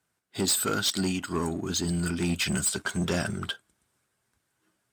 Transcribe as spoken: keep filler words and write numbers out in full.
His first lead role was in The Legion of the Condemned.